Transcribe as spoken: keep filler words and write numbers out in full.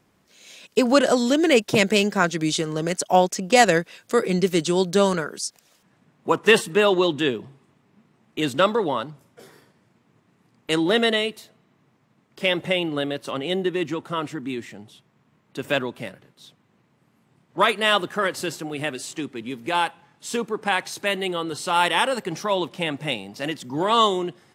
It would eliminate campaign contribution limits altogether for individual donors. What this bill will do is, number one, eliminate campaign limits on individual contributions to federal candidates. Right now, the current system we have is stupid. You've got super PAC spending on the side out of the control of campaigns, and it's grown